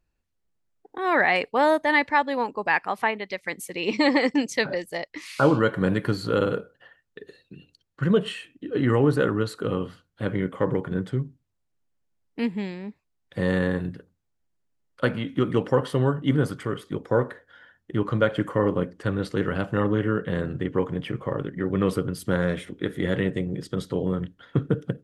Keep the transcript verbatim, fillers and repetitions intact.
All right. Well, then I probably won't go back. I'll find a different city to I, visit. I would recommend it because uh, pretty much you're always at risk of having your car broken into, Hmm. and like you, you'll, you'll park somewhere, even as a tourist, you'll park, you'll come back to your car like ten minutes later, half an hour later, and they've broken into your car. Your windows have been smashed. If you had anything, it's been stolen.